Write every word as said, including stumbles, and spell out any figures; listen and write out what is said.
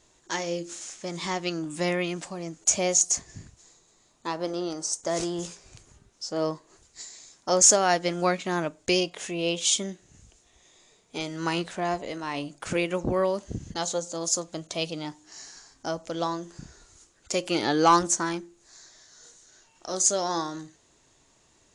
I've been having very important tests. I've been needing to study. So, also I've been working on a big creation in Minecraft in my creator world. That's what's also been taking a, up a long, taking a long time. Also, um,